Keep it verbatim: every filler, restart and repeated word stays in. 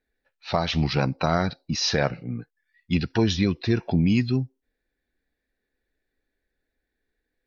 Faz-me o jantar e serve-me, e depois de eu ter comido,